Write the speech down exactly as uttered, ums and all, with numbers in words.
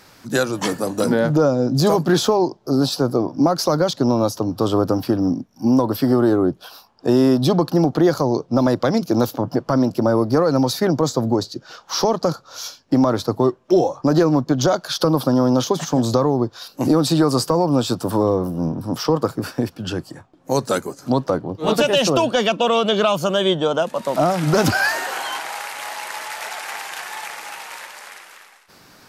Неожиданно там, да? Да, да. Дима там... пришел, значит, это, Макс Лагашкин у нас там тоже в этом фильме много фигурирует. И Дюба к нему приехал на моей поминке, на поминке моего героя, на Мосфильм, просто в гости. В шортах. И Мариш такой, о! Надел ему пиджак, штанов на него не нашлось, потому что он здоровый. И он сидел за столом, значит, в, в шортах и в, и в пиджаке. Вот так вот. Вот так вот. Вот, вот с этой история. Штукой, которую он игрался на видео, да, потом? А? Да, да.